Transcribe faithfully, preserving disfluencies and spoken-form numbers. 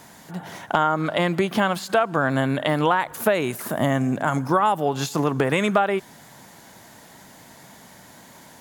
um, and be kind of stubborn and, and lack faith and um, grovel just a little bit. Anybody?